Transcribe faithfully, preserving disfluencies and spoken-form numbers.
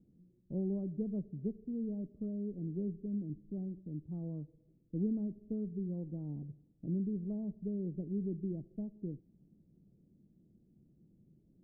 O Lord, give us victory, I pray, and wisdom and strength and power, that we might serve Thee, O God, and in these last days that we would be effective